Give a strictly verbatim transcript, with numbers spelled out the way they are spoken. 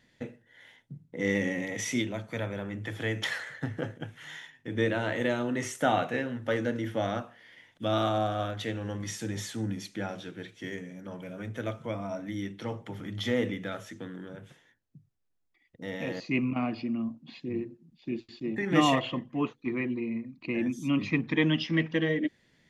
E sì, l'acqua era veramente fredda ed era, era un'estate, un paio d'anni fa, ma cioè, non ho visto nessuno in spiaggia perché no, veramente l'acqua lì è troppo è gelida, secondo me. Eh Eh, sì, immagino, sì, sì, tu sì. invece, No, sono posti quelli che eh non sì. c'entre- non ci metterei.